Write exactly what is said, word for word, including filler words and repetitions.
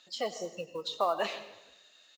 确实挺不错的。